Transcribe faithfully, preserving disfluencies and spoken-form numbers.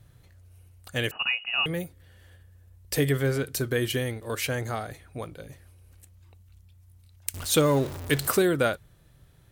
And if you me, take a visit to Beijing or Shanghai one day. So it's clear that